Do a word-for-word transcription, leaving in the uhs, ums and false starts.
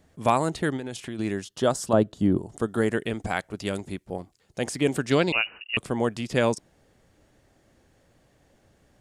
Volunteer ministry leaders just like you for greater impact with young people. Thanks again for joining us. Look for more details